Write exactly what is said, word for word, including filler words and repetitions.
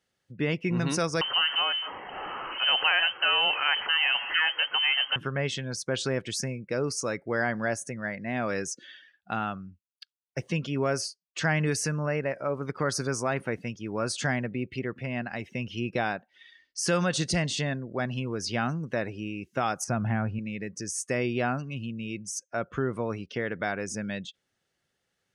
making mm-hmm. themselves like information, especially after seeing ghosts. Like where I'm resting right now is, um, I think he was trying to assimilate it over the course of his life. I think he was trying to be Peter Pan. I think he got so much attention when he was young that he thought somehow he needed to stay young. He needs approval. He cared about his image.